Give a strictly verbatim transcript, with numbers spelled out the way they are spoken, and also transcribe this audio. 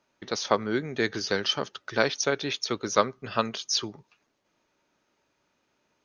Das Vermögen der Gesellschaft gleichzeitig zur gesamten Hand zu.